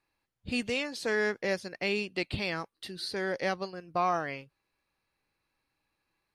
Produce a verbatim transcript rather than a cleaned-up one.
He then served as an aide-de-camp to Sir Evelyn Baring.